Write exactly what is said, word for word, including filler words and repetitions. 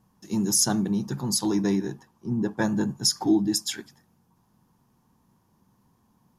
in the San Benito Consolidated Independent School District.